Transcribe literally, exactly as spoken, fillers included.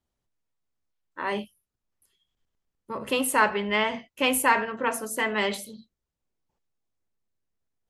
Ai, bom, quem sabe, né? Quem sabe no próximo semestre.